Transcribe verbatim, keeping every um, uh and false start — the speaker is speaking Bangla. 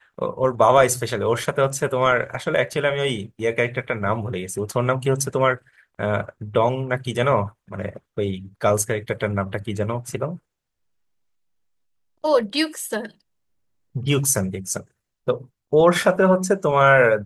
ও- ওর বাবা স্পেশালি ওর সাথে হচ্ছে তোমার, আসলে অ্যাকচুয়ালি আমি ওই ইয়ার ক্যারেক্টারটার নাম ভুলে গেছি, ওর নাম কি হচ্ছে তোমার, আহ, ডং না কি যেন, মানে ওই গার্লস ক্যারেক্টারটার নামটা কি যেন ছিল। ও ডিউকসন। ডিউকসন ডিউকসন। তো ওর সাথে হচ্ছে তোমার